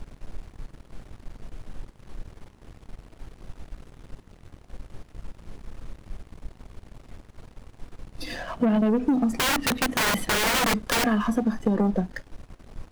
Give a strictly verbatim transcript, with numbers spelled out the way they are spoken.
وعجبتني أصلا فكرة إن السواق بيختار على حسب اختياراتك.